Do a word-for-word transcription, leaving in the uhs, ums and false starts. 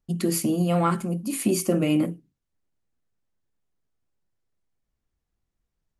Muito assim, e é uma arte muito difícil também, né?